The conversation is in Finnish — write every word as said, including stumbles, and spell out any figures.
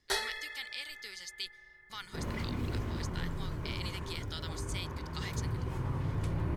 Mä tykkään erityisesti vanhoista koululeffoista, että mua eniten kiehtoo tämmöset seitsemänkymmentä-kahdeksankymmentä